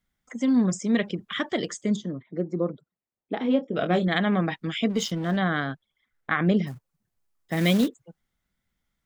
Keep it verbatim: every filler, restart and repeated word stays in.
كتير من الممثلين مركب حتى الاكستنشن والحاجات دي برضو، لا هي بتبقى باينه، انا ما بح- ما احبش ان انا اعملها. فاهماني؟